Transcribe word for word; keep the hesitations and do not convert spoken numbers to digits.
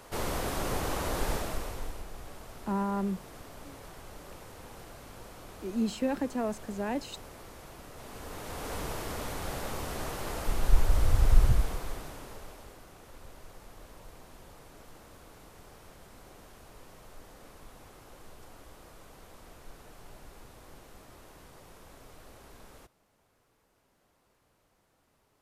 А, еще я хотела сказать, что